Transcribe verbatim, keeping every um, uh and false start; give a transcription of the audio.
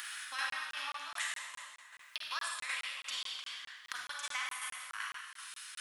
Why weren't they all kosher? It was dirty indeed, but what did that signify?